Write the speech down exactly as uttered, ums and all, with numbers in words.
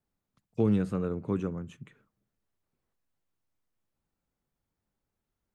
Konya sanırım kocaman çünkü.